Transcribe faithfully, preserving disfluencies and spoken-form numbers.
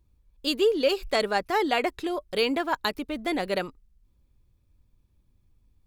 ఇది లేహ్ తర్వాత లడఖ్లో రెండవ అతిపెద్ద నగరం.